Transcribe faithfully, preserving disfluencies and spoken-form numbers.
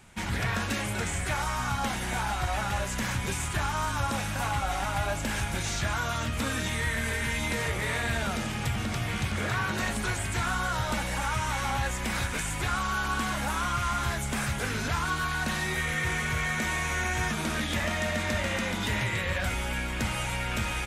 And it's the stars, the stars that shine for you, yeah. And it's the stars, the stars that light you, yeah, yeah.